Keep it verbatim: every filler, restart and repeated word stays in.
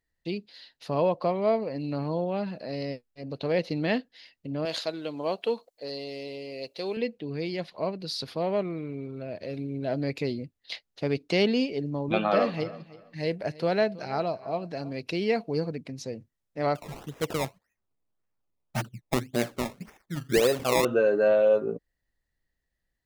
ماشي. فهو قرر ان هو آه، بطريقة ما ان هو يخلي مراته آه، تولد وهي في ارض السفارة ال- الامريكية. فبالتالي يا المولود نهار ده هي- أبيض. هيبقى اتولد على ارض امريكية وياخد الجنسية. ايه رايك في الفكرة؟ ده ايه الحوار ده ده